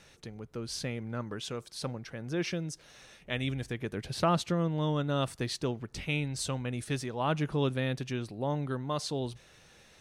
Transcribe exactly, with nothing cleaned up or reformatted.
with those same numbers. So if someone transitions, and even if they get their testosterone low enough, they still retain so many physiological advantages, longer muscles.